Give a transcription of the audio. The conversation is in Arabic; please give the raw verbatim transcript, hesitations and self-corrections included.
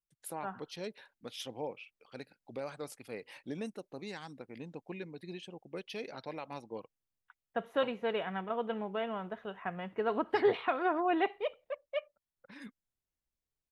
سبع كوبايات صح. شاي ما تشربهاش، خليك كوبايه واحده بس كفايه، لان انت الطبيعي عندك اللي انت كل ما تيجي تشرب كوبايه شاي هتولع معاها سجاره. طب سوري سوري، انا باخد الموبايل وانا داخل الحمام كده، بطل الحمام ولا إيه؟